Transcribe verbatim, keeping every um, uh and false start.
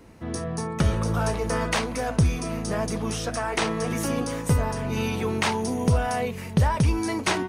Di ko kaya natanggapin na di mo siya kayang alisin sa iyong buhay. Laging nandiyan